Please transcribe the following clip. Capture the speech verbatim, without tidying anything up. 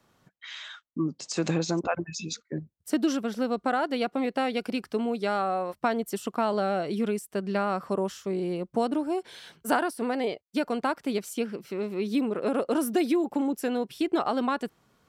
От ці горизонтальні зв'язки. Це дуже важлива порада. Я пам'ятаю, як рік тому я в паніці шукала юриста для хорошої подруги. Зараз у мене є контакти, я всіх їм роздаю, кому це необхідно, але мати